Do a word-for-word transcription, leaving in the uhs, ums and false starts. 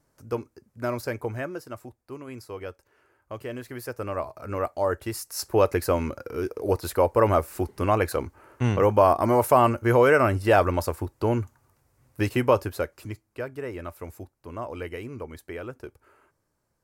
de, när de sen kom hem med sina foton och insåg att okej, okay, nu ska vi sätta några, några artists på att liksom återskapa de här fotona liksom. Mm. Och då bara, ja men vad fan, vi har ju redan en jävla massa foton. Vi kan ju bara typ så här knycka grejerna från fotona och lägga in dem i spelet typ.